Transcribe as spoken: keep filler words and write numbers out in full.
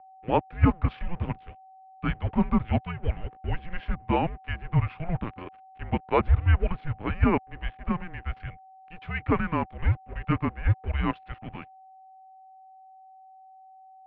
মাত্রই একটা শিরোধার্য। তাই দোকানদার যতই বলুক ওই জিনিসের দাম কেজি ধরে ষোলো টাকা, কিংবা কাজের মেয়ে বলেছে ভাইয়া আপনি বেশি দামে নিতেছেন, কিছুই কানে না তুলে কুড়ি টাকা দিয়ে করে আসছে সদাই।